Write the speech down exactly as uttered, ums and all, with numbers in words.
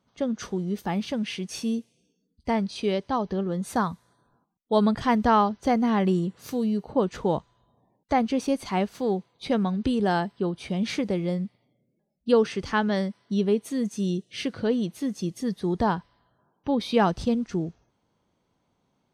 正处于繁盛时期，但却道德沦丧。我们看到在那里富裕阔绰，但这些财富却蒙蔽了有权势的人，又使他们以为自己是可以自给自足的，不需要天主。